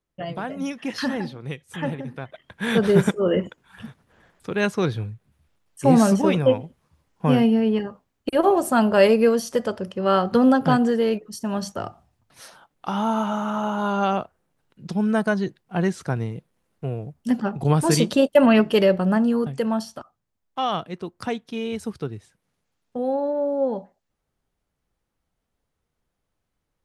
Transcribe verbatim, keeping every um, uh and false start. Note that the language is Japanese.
万人受けはしないでしょうね、そのやり方。そうです、そうです。それはそうでしょうね。え、そうなんですよ。すごいな。え、いやはい。いやいや。岩尾さんが営業してた時は、どんなはい。感じで営業してました？あー、どんな感じ、あれですかね。もう、なんか、もしごますり。聞いてもよければ何を売っはい。てました？あー、えっと、会計ソフトです。おー、